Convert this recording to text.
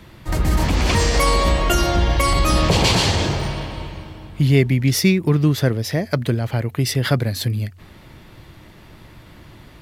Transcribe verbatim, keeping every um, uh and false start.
ये BBC Urdu service है। अब्दुल्ला फारूकी से खबरें सुनिए।